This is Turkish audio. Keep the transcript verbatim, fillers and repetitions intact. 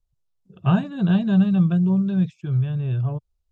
Aynen aynen aynen ben de onu demek istiyorum. Yani hava